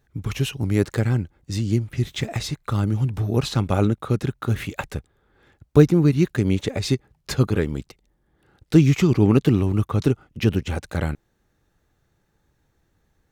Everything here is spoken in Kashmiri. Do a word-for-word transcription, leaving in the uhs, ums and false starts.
بہٕ چھس امید کران ز ییٚمہ پھر چھ اسہ کامہ ہنٛد بور سنبالنہٕ خٲطرٕ کٲفی اتھٕ۔ پٔتمہ ؤری یٕکۍ کٔمی چھ اسہ تھکرٲومٕتۍ، تہٕ یہ چھ روونہٕ تہٕ لوننہٕ خٲطرٕ جدوجہد کران۔